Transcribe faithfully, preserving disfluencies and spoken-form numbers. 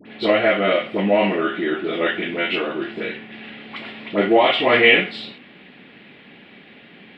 So I have a thermometer here that I can measure everything. I've washed my hands.